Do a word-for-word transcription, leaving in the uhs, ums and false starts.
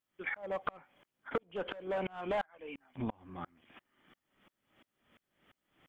الحلقة حجة لنا لا علينا. اللهم آمين.